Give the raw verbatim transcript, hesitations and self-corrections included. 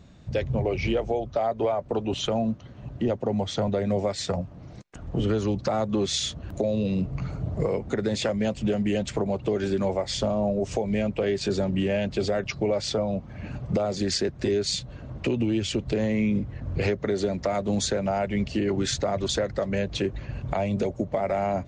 tecnologia voltado à produção e à promoção da inovação. Os resultados com o credenciamento de ambientes promotores de inovação, o fomento a esses ambientes, a articulação das I C Ts, tudo isso tem representado um cenário em que o Estado certamente ainda ocupará